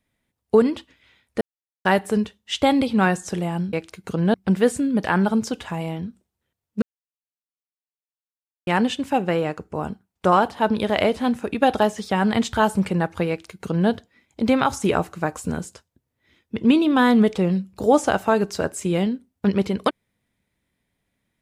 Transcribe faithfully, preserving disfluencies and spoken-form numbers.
Und dass sie bereit sind, ständig Neues zu lernen, ein Projekt gegründet und Wissen mit anderen zu teilen. In der nigerianischen Favela geboren. Dort haben ihre Eltern vor über dreißig Jahren ein Straßenkinderprojekt gegründet, in dem auch sie aufgewachsen ist. Mit minimalen Mitteln große Erfolge zu erzielen und mit den